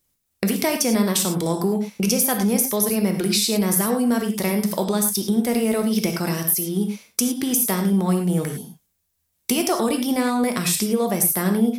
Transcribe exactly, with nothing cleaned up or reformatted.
Vitajte na našom blogu, kde sa dnes pozrieme bližšie na zaujímavý trend v oblasti interiérových dekorácií, T P stany Môj milý. Tieto originálne a štýlové stany